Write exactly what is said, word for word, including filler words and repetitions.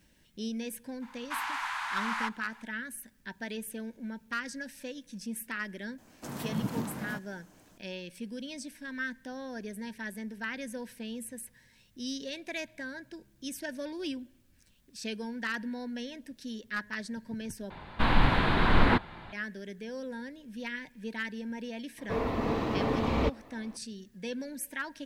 E nesse contexto, há um tempo atrás, apareceu uma página fake de Instagram que ele postava é, figurinhas difamatórias, né, fazendo várias ofensas. E, entretanto, isso evoluiu. Chegou um dado momento que a página começou a... A vereadora Deolane via... viraria Marielle Franco. É muito importante demonstrar o que